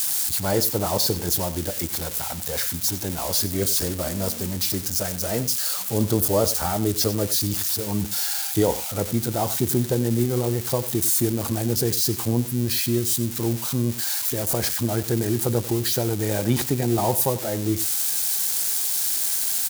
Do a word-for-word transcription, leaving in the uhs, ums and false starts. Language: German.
Ich weiß dann außer, das war wieder eklatant, der spitzt den aus, wirft selber ein, aus dem entsteht das eins eins und du fährst heim mit so einem Gesicht. Und ja, Rapid hat auch gefühlt eine Niederlage gehabt, die führen nach neunundsechzig Sekunden, schießen, drucken, der fast knallt den Elfer der Burgstaller, der richtig einen Lauf hat, eigentlich